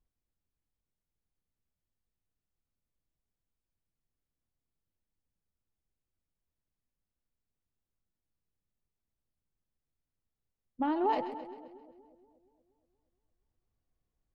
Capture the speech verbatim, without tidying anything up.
مع الوقت.